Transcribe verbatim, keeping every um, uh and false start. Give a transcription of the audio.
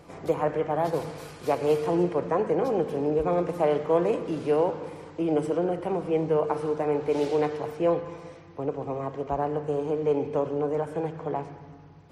dejar preparado, ya que es tan importante, ¿no? Nuestros niños van a empezar el cole y yo y nosotros no estamos viendo absolutamente ninguna actuación. Bueno, pues vamos a preparar lo que es el entorno de la zona escolar.